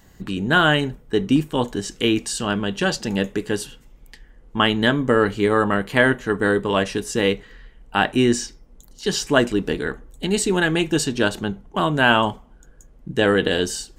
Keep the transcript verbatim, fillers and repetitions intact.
be nine. The default is eight, so I'm adjusting it because my number here, or my character variable, I should say, uh, is just slightly bigger. And you see when I make this adjustment, well, now there it is.